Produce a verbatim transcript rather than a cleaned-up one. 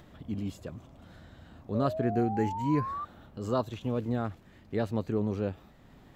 и листьям. У нас передают дожди с завтрашнего дня. Я смотрю, он уже